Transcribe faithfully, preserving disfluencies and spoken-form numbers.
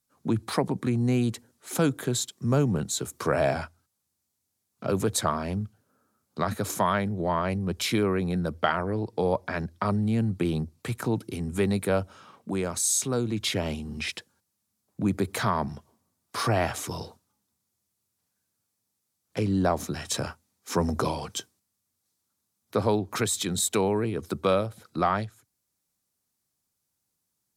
we probably need focused moments of prayer. Over time, like a fine wine maturing in the barrel or an onion being pickled in vinegar, we are slowly changed. We become prayerful. A love letter from God. The whole Christian story of the birth, life,